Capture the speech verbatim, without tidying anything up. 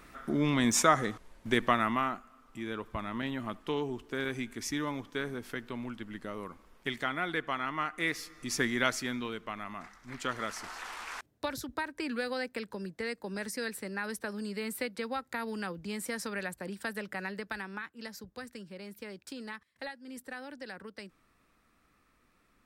un mensaje de Panamá y de los panameños a todos ustedes y que sirvan ustedes de efecto multiplicador. El canal de Panamá es y seguirá siendo de Panamá. Muchas gracias. Por su parte, y luego de que el Comité de Comercio del Senado estadounidense llevó a cabo una audiencia sobre las tarifas del Canal de Panamá y la supuesta injerencia de China, el administrador de la ruta